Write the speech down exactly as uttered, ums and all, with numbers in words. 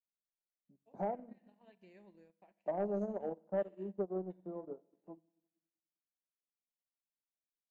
O Ten, böyle daha gay oluyor, fark aynen öyle. ettiysen. O ter iyice böyle şey oluyor. Çok